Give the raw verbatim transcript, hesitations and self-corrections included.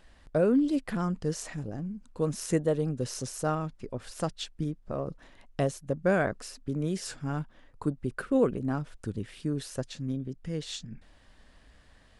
Only Countess Helen, considering the society of such people as the Burkes beneath her, could be cruel enough to refuse such an invitation.